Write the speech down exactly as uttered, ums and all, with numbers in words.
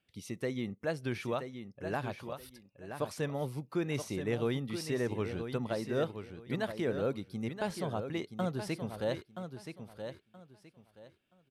qui s'est taillé une place de choix, Lara Croft. Forcément, vous connaissez l'héroïne du célèbre jeu Tomb Raider, une archéologue qui n'est pas sans rappeler un de ses confrères, un de ses confrères, un de ses confrères.